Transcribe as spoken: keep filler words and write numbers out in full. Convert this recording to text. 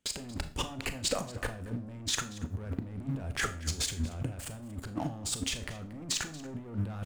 Stay in the podcast archive at mainstream regret maybe dot transistor dot f m. You can also check out mainstream radio dot